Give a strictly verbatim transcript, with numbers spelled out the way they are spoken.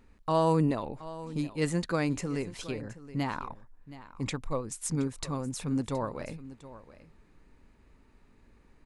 Oh no, oh, he no. isn't going to he live here going to live now, here now, interposed smooth interposed tones from the doorway. From the doorway.